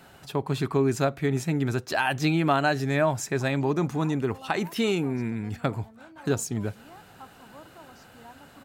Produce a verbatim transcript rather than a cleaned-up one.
좋고 싫고 의사 표현이 생기면서 짜증이 많아지네요. 세상의 모든 부모님들 화이팅이라고 하셨습니다.